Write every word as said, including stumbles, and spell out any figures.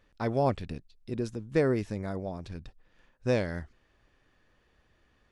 I wanted it. It is the very thing I wanted. There.